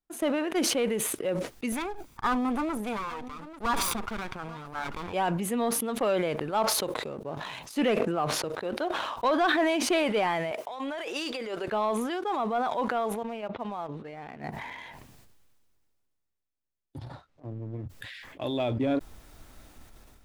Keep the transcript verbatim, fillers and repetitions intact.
Sebebi de şeydi, bizim anladığımız dinlerde laf sokarak anlıyorlardı. Ya bizim o sınıf öyleydi. Laf sokuyordu. Sürekli laf sokuyordu. O da hani şeydi yani. Onlara iyi geliyordu, gazlıyordu ama bana o gazlama yapamazdı yani. Anladım. Allah bir ara